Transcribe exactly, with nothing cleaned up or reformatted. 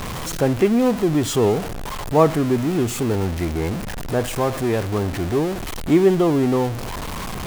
continue to be so, what will be the useful energy gain? That is what we are going to do. Even though we know